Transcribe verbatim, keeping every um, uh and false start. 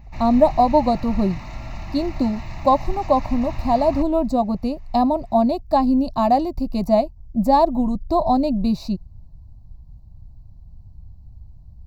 আমরা অবগত হই, কিন্তু কখনো কখনো খেলাধুলোর জগতে এমন অনেক কাহিনী আড়ালে থেকে যায় যার গুরুত্ব অনেক বেশি।